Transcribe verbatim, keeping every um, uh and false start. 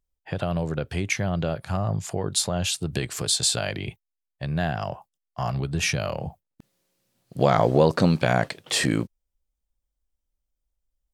head on over to patreon.com forward slash the Bigfoot Society. And now, on with the show. Wow, welcome back to